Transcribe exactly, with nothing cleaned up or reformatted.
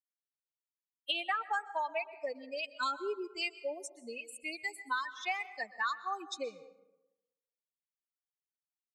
એના પર કોમેન્ટ કરીને આવી રીતે પોસ્ટને સ્ટેટસમાં શેર કરતા હોય છે.